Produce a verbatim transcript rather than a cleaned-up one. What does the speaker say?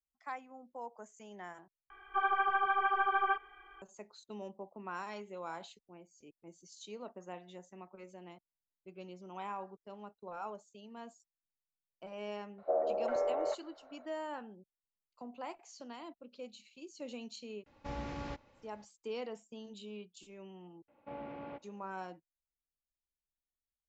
caiu um pouco, assim, na... se acostumou um pouco mais, eu acho, com esse, com esse estilo, apesar de já ser uma coisa, né, veganismo não é algo tão atual, assim, mas, é, digamos, é um estilo de vida complexo, né, porque é difícil a gente se abster, assim, de, de, um, de uma...